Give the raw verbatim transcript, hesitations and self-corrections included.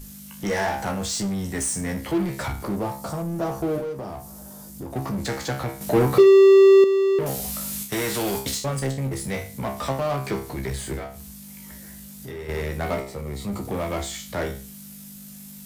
いやー楽しみですね。とにかくワカンダフォーエバー予告めちゃくちゃかっこよかったの映像一番最初にですね、まあカバー曲ですが、えー、流れてたのでその曲を流したい